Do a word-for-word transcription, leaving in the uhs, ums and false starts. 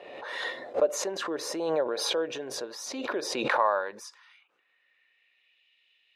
But since we're seeing a resurgence of secrecy cards,